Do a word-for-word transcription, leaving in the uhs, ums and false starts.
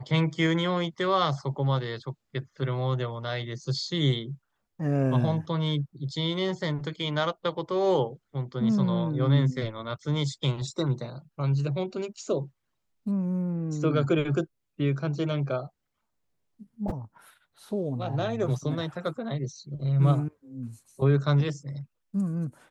研究においてはそこまで直結するものでもないですし、えまあ、本当え。にいち、にねん生の時に習ったことを、本当にそうん、の4年うん、生の夏に試験してみたいな感じで、本当に基礎、うん。基礎うん。学力っていう感じでなんか、まあ、そうまあ難易度もなんですね。そんなに高くないですしね。まあ、うん。そういう感じですね。うんうん。